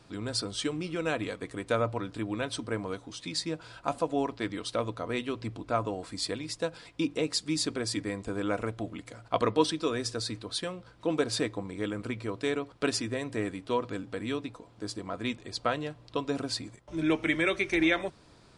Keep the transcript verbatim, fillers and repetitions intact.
de una sanción millonaria decretada por el Tribunal Supremo de Justicia a favor de Diosdado Cabello, diputado oficialista y ex vicepresidente de la República. A propósito de esta situación, conversé con Miguel Enrique Otero, presidente editor del periódico, desde Madrid, España, donde reside. Lo primero que queríamos